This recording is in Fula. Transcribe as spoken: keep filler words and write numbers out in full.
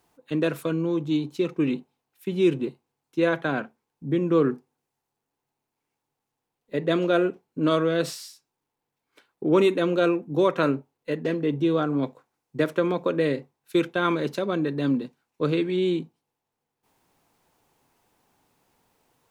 e nder fannuji certuɗi fijirde theater bindol e ɗemgal norwes woni ɗemgal gotal e ɗemɗe diwan makko. Defte makko ɗe firtama e caɓanɗe ɗemɗe. O heɓi